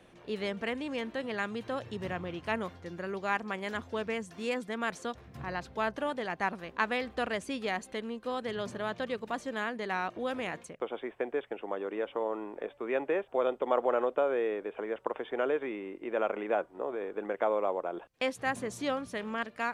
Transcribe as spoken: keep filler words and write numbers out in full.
y de emprendimiento en el ámbito iberoamericano. Tendrá lugar mañana jueves diez de marzo a las cuatro de la tarde. Abel Torresillas, técnico del Observatorio Ocupacional de la U M H. Los asistentes, que en su mayoría son estudiantes, puedan tomar buena nota de, de salidas profesionales y, y de la realidad, ¿no?, de, del mercado laboral. Esta sesión se enmarca